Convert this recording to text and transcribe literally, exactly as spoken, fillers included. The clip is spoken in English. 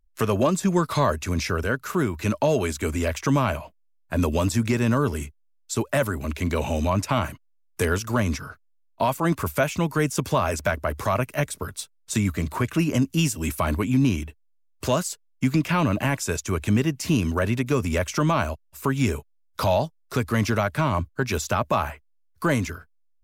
For the ones who work hard to ensure their crew can always go the extra mile, and the ones who get in early so everyone can go home on time, there's Grainger, offering professional-grade supplies backed by product experts so you can quickly and easily find what you need. Plus, you can count on access to a committed team ready to go the extra mile for you. Call, click Grainger dot com, or just stop by. Grainger,